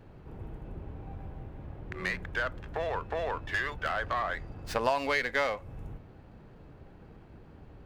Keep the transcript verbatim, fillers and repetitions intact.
Make depth four four two, dive I. It's a long way to go.